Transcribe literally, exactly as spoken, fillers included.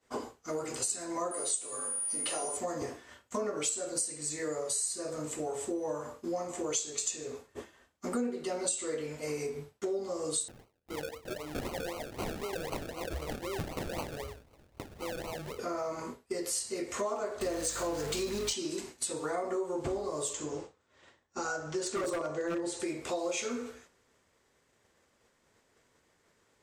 I work at the San Marcos store in California. Phone number is seven six zero, seven four four, one four six two. I'm going to be demonstrating a bullnose um, it's a product that is called a D V T. It's a round over bullnose tool. Uh, this goes on a variable speed polisher.